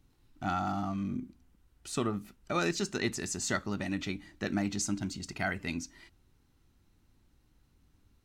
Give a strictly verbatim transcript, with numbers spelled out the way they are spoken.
um, sort of, well, it's just, it's, it's a circle of energy that mages sometimes use to carry things.